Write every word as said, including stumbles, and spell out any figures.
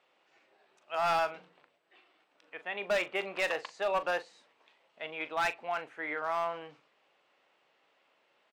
Um, if anybody didn't get a syllabus and you'd like one for your own